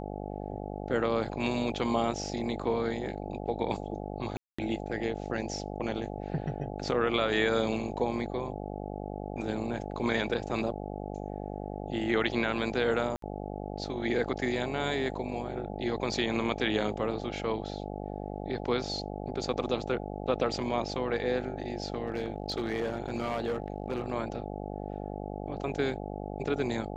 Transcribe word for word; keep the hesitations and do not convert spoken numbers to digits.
pero es como mucho más cínico y un poco más realista que Friends, ponele, sobre la vida de un cómico, de un est- comediante de stand-up. Y originalmente era su vida cotidiana y de cómo él iba consiguiendo material para sus shows. Y después empezó a tratarse, tratarse más sobre él y sobre su vida en Nueva York de los noventa. Bastante entretenido.